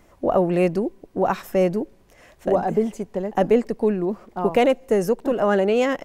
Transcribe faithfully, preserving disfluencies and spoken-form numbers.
واولاده واحفاده. وقابلتي الثلاثه؟ قابلت كله. أوه. وكانت زوجته الاولانيه